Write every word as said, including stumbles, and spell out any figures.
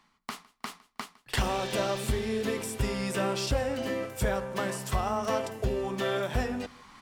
Kater Felix, dieser Schelm, fährt meist Fahrrad ohne Helm.